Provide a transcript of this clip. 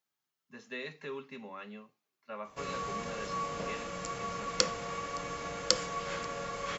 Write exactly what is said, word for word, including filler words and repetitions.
Desde este último año, trabajó en la comuna de San Miguel, en San Sebastián.